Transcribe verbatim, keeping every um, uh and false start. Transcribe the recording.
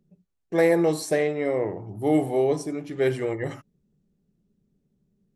Pleno, sênior, vovô, se não tiver júnior.